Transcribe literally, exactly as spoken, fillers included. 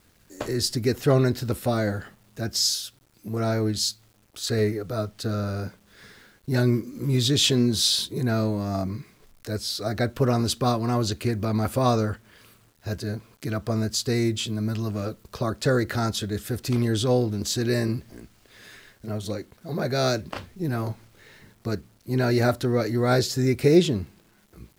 is to get thrown into the fire. That's what I always say about uh, young musicians. You know, um, that's I got put on the spot when I was a kid by my father. Had to get up on that stage in the middle of a Clark Terry concert at fifteen years old and sit in. And I was like, oh my God, you know. But, you know, you have to you rise to the occasion.